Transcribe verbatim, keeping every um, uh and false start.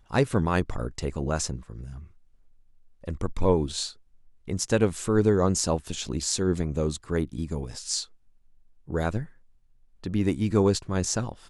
I, for my part, take a lesson from them and propose, instead of further unselfishly serving those great egoists, rather to be the egoist myself.